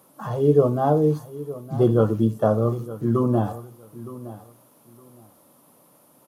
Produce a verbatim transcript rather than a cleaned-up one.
Aeronaves del orbitador lunar.